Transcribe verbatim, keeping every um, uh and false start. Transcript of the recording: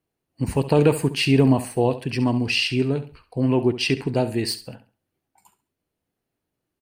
Um fotógrafo tira uma foto de uma mochila com o logotipo da Vespa.